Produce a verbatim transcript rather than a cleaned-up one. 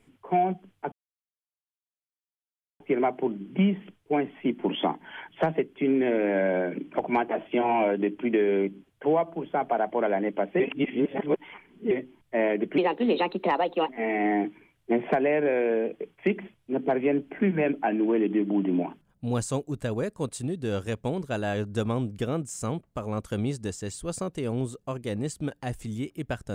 compte actuellement pour dix virgule six pour cent. Ça, c'est une euh, augmentation de plus de trois pour cent par rapport à l'année passée. Euh, de plus en plus, les gens qui travaillent, qui ont un, un salaire euh, fixe, ne parviennent plus même à nouer les deux bouts du mois. Moisson Outaouais continue de répondre à la demande grandissante par l'entremise de ses soixante et onze organismes affiliés et partenaires.